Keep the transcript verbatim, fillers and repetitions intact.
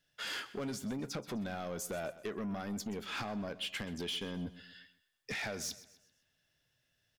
One is the thing that's helpful now is that it reminds me of how much transition has